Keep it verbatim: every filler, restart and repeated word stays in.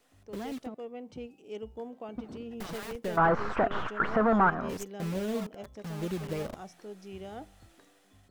তো চেষ্টা করবেন ঠিক এরকম কোয়ান্টিটি হিসেবে তরকারি করার জন্য দিয়ে দিলাম এক চা চামচ আস্ত জিরা,